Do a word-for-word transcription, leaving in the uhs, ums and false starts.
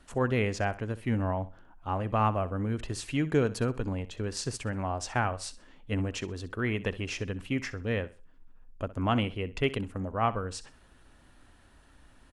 Four days after the funeral, Ali Baba removed his few goods openly to his sister-in-law's house, in which it was agreed that he should in future live. But the money he had taken from the robbers